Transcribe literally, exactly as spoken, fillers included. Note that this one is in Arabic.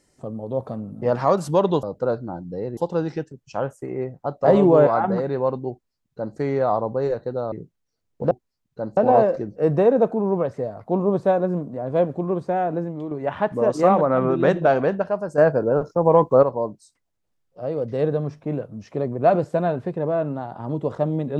فالموضوع كان. هي الحوادث برضه طلعت مع الدائري الفترة دي كترت، مش عارف في ايه، حتى ايوه يا برضه على عم. الدائري برضه كان في عربية كده، لا كان في حوارات لا، كده. الدائري ده كل ربع ساعه، كل ربع ساعه لازم يعني فاهم، كل ربع ساعه لازم يقولوا يا بقى حادثه يا اما صعب، انا الحمد لله بقيت بقيت بنعدي. بخاف اسافر، بقيت بخاف اروح القاهرة خالص. ايوه الدائري ده مشكله، مشكله كبيره. لا بس انا الفكره بقى ان هموت واخمن